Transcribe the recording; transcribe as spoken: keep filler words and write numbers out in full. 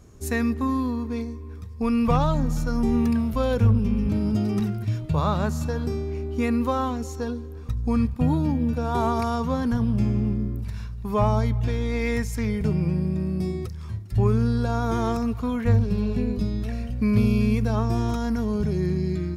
செம்பூவே உன் வாசம் வரும் வாசல் என் வாசல் உன் பூங்காவனம் வாய் பேசிடும் புல்லாங்குழல் நீதான் ஒரு